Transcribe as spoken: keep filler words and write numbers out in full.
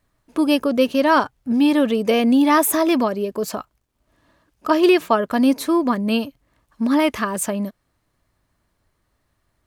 पुगेको देखेर मेरो हृदय निराशाले भरिएको छ। कहिले फर्कनेछु भन्ने मलाई थाहा छैन।